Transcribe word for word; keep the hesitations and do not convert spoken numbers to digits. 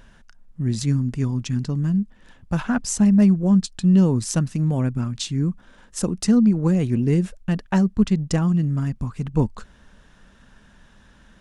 resumed the old gentleman. "Perhaps I may want to know something more about you, so tell me where you live, and I'll put it down in my pocket-book."